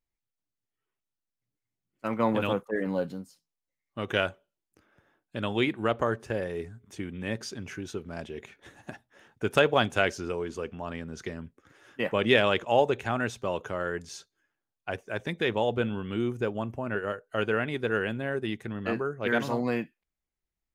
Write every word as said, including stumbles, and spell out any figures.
I'm going with Arthurian Legends. Okay. An elite repartee to Nyx Intrusive Magic. The type line text is always like money in this game. Yeah. But yeah, like all the counterspell cards, I, th I think they've all been removed at one point. Or are, are there any that are in there that you can remember? Like, there's I don't only